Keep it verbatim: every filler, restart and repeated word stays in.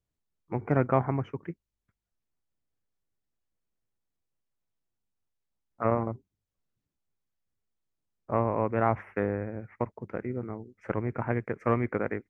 ممكن ارجعه محمد شكري. اه اه اه بيلعب في فاركو تقريبا او سيراميكا، حاجه كده، سيراميكا تقريبا.